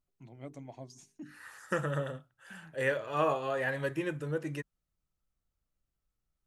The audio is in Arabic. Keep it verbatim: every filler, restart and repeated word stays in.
دمياط المحافظة. هي اه اه يعني مدينة دمياط الجديدة.